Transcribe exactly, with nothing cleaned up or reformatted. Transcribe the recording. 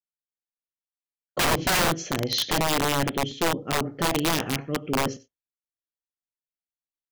Konfiantza eskaini behar duzu aurkaria harrotu ez.